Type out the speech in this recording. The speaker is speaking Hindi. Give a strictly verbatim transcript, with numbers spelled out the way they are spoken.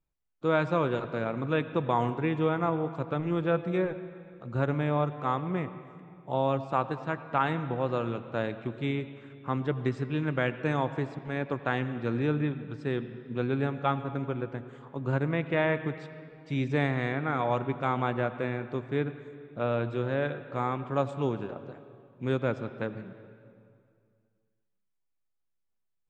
तो ऐसा हो जाता है यार, मतलब एक तो बाउंड्री जो है ना वो खत्म ही हो जाती है घर में और काम में। और साथ ही साथ टाइम बहुत ज़्यादा लगता है, क्योंकि हम जब डिसिप्लिन में बैठते हैं ऑफिस में तो टाइम जल्दी जल्दी से जल्दी जल्दी हम काम खत्म कर लेते हैं। और घर में क्या है, कुछ चीज़ें हैं ना और भी काम आ जाते हैं, तो फिर अ, जो है काम थोड़ा स्लो हो जाता है। मुझे तो ऐसा लगता है भाई।